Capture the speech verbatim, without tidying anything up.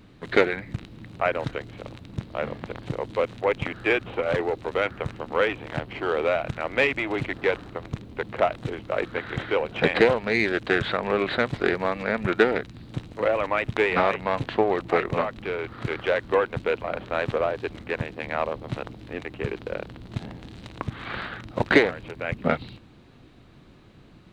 Could it? I don't think so. I don't think so. But what you did say will prevent them from raising. I'm sure of that. Now, maybe we could get them to cut. There's, I think there's still a chance. They tell me that there's some little sympathy among them to do it. Well, there might be. Not I, among Ford, but... I talked to, to Jack Gordon a bit last night, but I didn't get anything out of him that indicated that. Okay. All right, so thank you. Bye.